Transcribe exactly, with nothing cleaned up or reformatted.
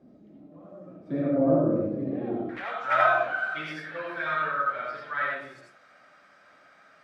Santa Barbara. Yeah. Uh, he's the co-founder of